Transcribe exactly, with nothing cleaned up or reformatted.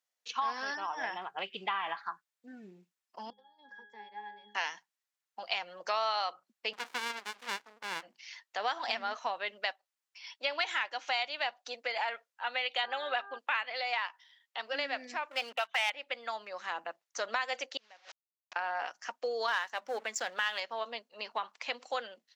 ชออบมาตลอดเลย หลังๆ ก็เลยกินได้แล้วค่ะ อืม อืม เข้าใจได้เลยค่ะ ของแอมก็เป็น แต่ว่าของแอมอือ อะขอเป็นแบบ ยังไม่หากาแฟที่แบบกินเป็นอ อเมริกาโน่แบบคุณปาได้เลยอะ แอมก็เลยแบบชอบเป็นกาแฟที่เป็นนมอยู่ค่ะ แบบส่วนมากก็จะกินแบบ เอ่อ คาปูค่ะ คาปูเป็นส่วนมากเลย เพราะว่ามันมีความเข้มข้น